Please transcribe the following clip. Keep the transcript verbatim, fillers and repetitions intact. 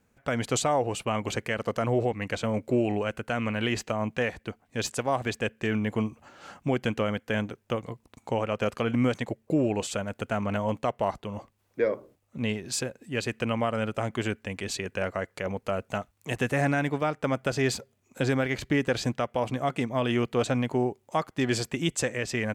Päivistö sauhus vaan, kun se kertoi tämän huhun, minkä se on kuullut, että tämmöinen lista on tehty. Ja sitten se vahvistettiin niin kuin muiden toimittajien to- kohdalta, jotka oli myös niin kuin kuullut sen, että tämmöinen on tapahtunut. Joo. Niin se, ja sitten no Martiniltahan kysyttiinkin siitä ja kaikkea, mutta että, että eihän nämä niin kuin välttämättä siis esimerkiksi Petersin tapaus, niin Akim Ali juuttui sen niin kuin aktiivisesti itse esiin,